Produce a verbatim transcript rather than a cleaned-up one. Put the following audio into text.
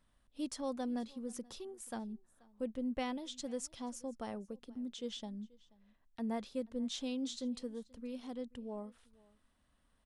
He told them that he was a king's son who had been banished to this castle by a wicked magician, and that he had been changed into the three-headed dwarf.